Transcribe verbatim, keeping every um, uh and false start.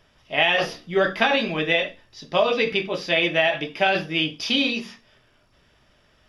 As you're cutting with it, supposedly people say that because the teeth